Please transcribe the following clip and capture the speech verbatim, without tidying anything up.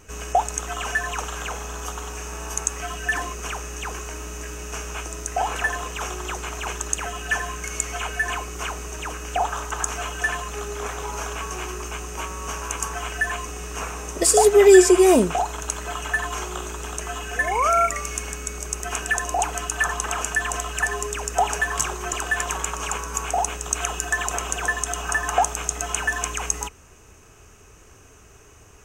This is a pretty easy game.